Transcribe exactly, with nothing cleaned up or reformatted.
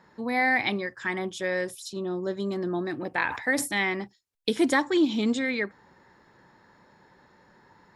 where and you're kind of just, you know, living in the moment with that person, it could definitely hinder your